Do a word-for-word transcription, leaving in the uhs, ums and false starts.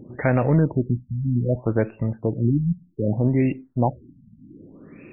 Keiner unnötigen Fragen die Erde versetzen, statt erledigt, der ein Handy macht.